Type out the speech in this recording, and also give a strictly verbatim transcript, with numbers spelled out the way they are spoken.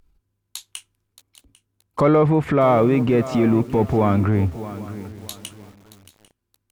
Colorful flower wey get yellow, purple and green.